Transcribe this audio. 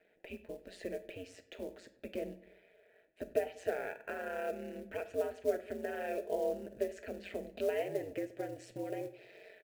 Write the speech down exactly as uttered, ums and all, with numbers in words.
people, the sooner peace talks begin, the better. Um, perhaps the last word for now on this comes from Glenn in Gisborne this morning.